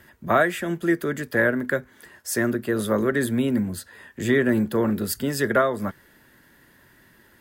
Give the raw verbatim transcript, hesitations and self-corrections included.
baixa amplitude térmica, sendo que os valores mínimos giram em torno dos quinze graus na